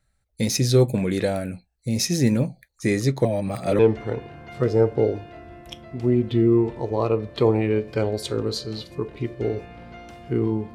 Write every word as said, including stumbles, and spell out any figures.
Ensi z'oku muliraano. Ensi zino ze zikola imprint. For example, we do a lot of donated dental services for people who